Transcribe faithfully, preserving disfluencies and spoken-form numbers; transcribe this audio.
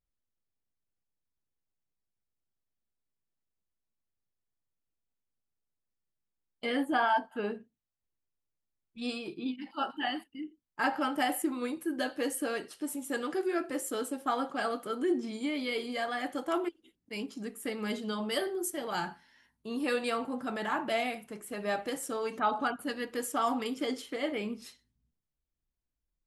Exato. E, e acontece, acontece muito da pessoa, tipo assim, você nunca viu a pessoa, você fala com ela todo dia e aí ela é totalmente diferente do que você imaginou, mesmo, sei lá, em reunião com câmera aberta, que você vê a pessoa e tal, quando você vê pessoalmente é diferente.